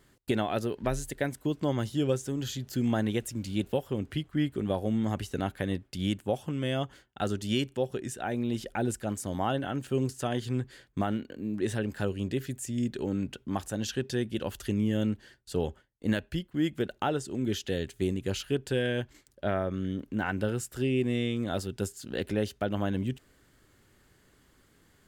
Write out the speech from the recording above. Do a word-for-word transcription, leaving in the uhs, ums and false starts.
Genau, also was ist ganz kurz nochmal hier, was ist der Unterschied zu meiner jetzigen Diätwoche und Peak Week und warum habe ich danach keine Diätwochen mehr? Also Diätwoche ist eigentlich alles ganz normal in Anführungszeichen. Man ist halt im Kaloriendefizit und macht seine Schritte, geht oft trainieren. So, in der Peak Week wird alles umgestellt, weniger Schritte, ähm, ein anderes Training, also das erkläre ich bald nochmal in einem YouTube.